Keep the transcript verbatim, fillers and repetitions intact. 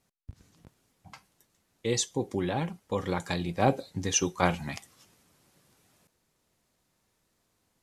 Es popular por la calidad de su carne.